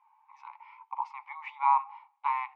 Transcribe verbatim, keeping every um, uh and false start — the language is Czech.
A vlastně využívám té